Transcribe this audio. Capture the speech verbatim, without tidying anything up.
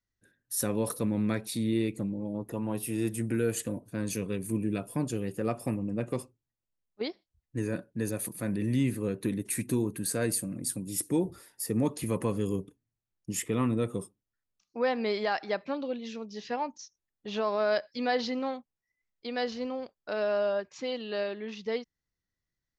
Savoir comment me maquiller, comment, comment utiliser du blush, comment, enfin, j'aurais voulu l'apprendre, j'aurais été l'apprendre, on est d'accord. Oui? Les, a- les, infos- enfin, les livres, t- les tutos, tout ça, ils sont, ils sont dispo. C'est moi qui va pas vers eux. Jusque-là, on est d'accord. Ouais, mais il y a, il y a plein de religions différentes. Genre, euh, imaginons, imaginons, euh, tu sais, le, le judaïsme.